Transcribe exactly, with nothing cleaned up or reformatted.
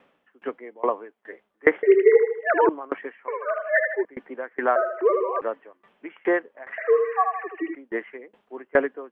সূচকে বলা হয়েছে দেশে মানুষের সংখ্যা কোটি তিরাশি লাখ জন। বিশ্বের একশো দেশে পরিচালিত